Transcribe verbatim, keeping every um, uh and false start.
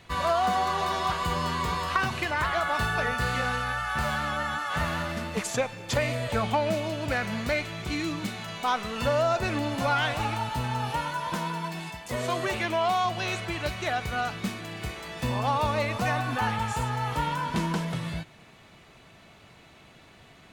Oh, how can I ever thank you except take you home and make you my loving wife, so we can always be together. Oh, ain't that nice?